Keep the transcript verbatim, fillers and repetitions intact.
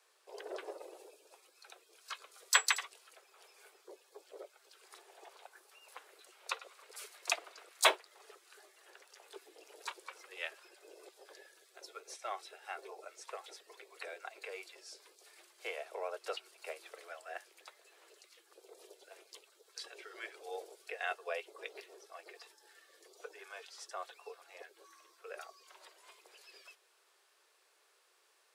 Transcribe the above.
Starter handle and starter sprocket will go, and that engages here, or rather doesn't engage very well there. So just had to remove it all, get out of the way quick so I could put the emergency starter cord on here and pull it up.